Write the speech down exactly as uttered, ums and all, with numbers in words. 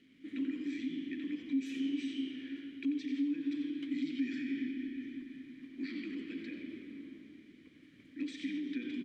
dans leur vie et dans leur conscience, dont ils vont être libérés au jour de leur baptême, lorsqu'ils vont être